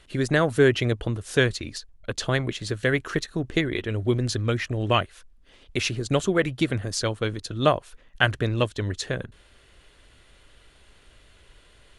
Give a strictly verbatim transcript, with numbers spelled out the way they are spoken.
He was now verging upon the thirties, a time which is a very critical period in a woman's emotional life, if she has not already given herself over to love and been loved in return.